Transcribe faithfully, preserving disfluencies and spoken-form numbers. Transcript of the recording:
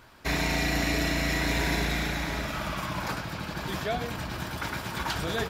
Включаю. Залять.